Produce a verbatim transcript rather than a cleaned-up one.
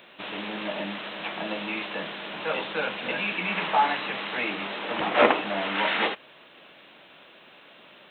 And, and they use them. So, if, you, if you could banish a freeze from the dictionary, what would